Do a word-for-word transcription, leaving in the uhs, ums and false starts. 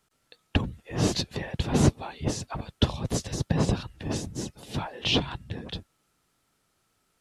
Dumm ist, wer etwas weiß, aber trotz des besseren Wissens falsch handelt.